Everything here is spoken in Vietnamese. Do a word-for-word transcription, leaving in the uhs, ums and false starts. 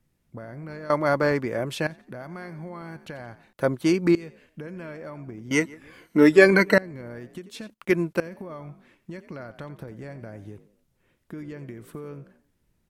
Bạn nơi ông Abe bị ám sát đã mang hoa, trà, thậm chí bia đến nơi ông bị giết. Người dân đã ca ngợi chính sách kinh tế của ông, nhất là trong thời gian đại dịch. Cư dân địa phương